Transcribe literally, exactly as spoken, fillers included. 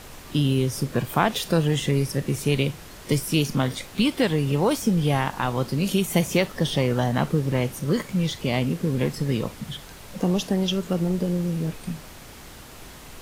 И Супер Фадж тоже еще есть в этой серии. То есть есть мальчик Питер и его семья, а вот у них есть соседка Шейла, она появляется в их книжке, а они появляются в ее книжке. Потому что они живут в одном доме в Нью-Йорке.